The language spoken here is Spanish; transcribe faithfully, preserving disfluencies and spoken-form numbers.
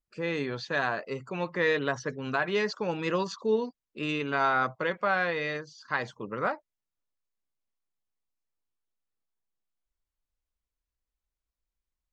Ok, o sea, es como que la secundaria es como middle school y la prepa es high school, ¿verdad?